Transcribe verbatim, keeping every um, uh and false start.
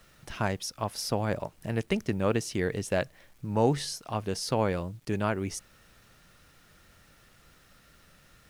types of soil. And the thing to notice here is that most of the soil do not receive